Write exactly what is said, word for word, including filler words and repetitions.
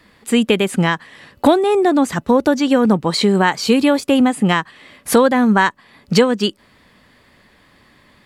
ついてですが、今年度のサポート事業の募集は終了していますが、相談は常時